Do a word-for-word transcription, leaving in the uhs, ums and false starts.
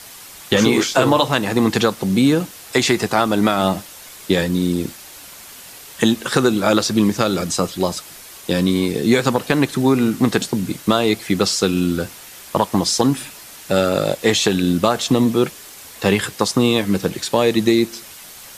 يعني مرة ثانية هذه منتجات طبية، أي شيء تتعامل مع يعني خذ على سبيل المثال العدسات اللاصقة، يعني يعتبر كأنك تقول منتج طبي، ما يكفي بس رقم الصنف، آه، إيش الباتش نمبر، تاريخ التصنيع، مثل expiry date،